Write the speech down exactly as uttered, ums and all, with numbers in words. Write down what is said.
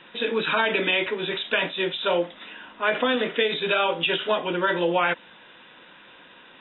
It was hard to make, it was expensive, so I finally phased it out and just went with a regular wire.